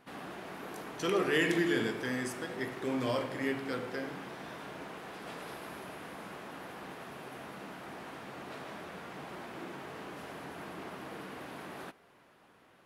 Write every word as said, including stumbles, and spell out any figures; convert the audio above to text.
चलो रेड भी ले लेते हैं, इस पर एक टोन और क्रिएट करते हैं।